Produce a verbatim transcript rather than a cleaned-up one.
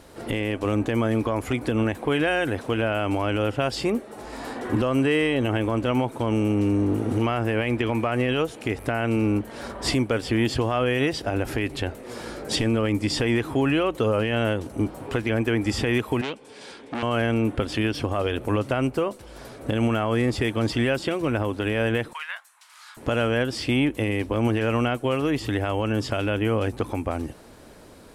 Eh, por un tema de un conflicto en una escuela, la escuela modelo de Racing, donde nos encontramos con más de veinte compañeros que están sin percibir sus haberes a la fecha. Siendo veintiséis de julio, todavía prácticamente veintiséis de julio, no han percibido sus haberes. Por lo tanto, tenemos una audiencia de conciliación con las autoridades de la escuela para ver si eh, podemos llegar a un acuerdo y se les abona el salario a estos compañeros.